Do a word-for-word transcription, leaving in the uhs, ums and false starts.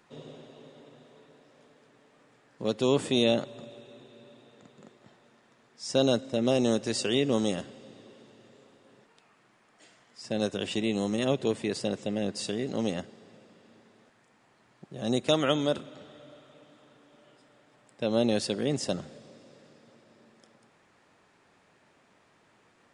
وتوفي سنة ثمانية وتسعين ومائة، سنة عشرين ومائة، وتوفي سنة ثمانية وتسعين ومائة، يعني كم عمر؟ ثمانية وسبعين سنة.